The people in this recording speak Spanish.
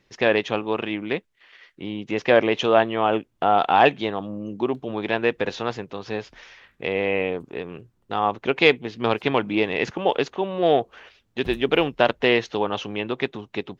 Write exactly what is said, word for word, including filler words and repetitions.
tienes que haber hecho algo horrible y tienes que haberle hecho daño al- a, a alguien o a un grupo muy grande de personas, entonces, eh, em, no, creo que es mejor que me olviden. Es como, es como yo, te- yo preguntarte esto, bueno, asumiendo que tu, que tu